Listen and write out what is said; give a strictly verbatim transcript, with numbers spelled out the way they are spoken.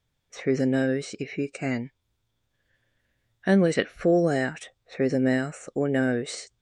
through the nose if you can, and let it fall out through the mouth or nose